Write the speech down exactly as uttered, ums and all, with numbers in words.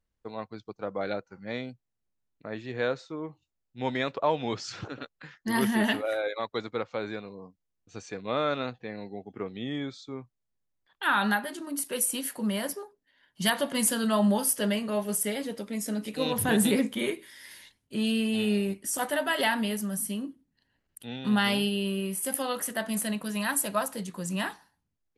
tomar uma coisa pra eu trabalhar também. Mas de resto, momento almoço. E você, você vai uma coisa pra fazer no, essa semana? Tem algum compromisso? Ah, nada de muito específico mesmo. Já tô pensando no almoço também, igual você. Já tô pensando o que que eu vou fazer Uhum, aqui. uhum, E só trabalhar mesmo, assim. uhum. Mas você falou que você tá pensando em cozinhar? Você gosta de cozinhar?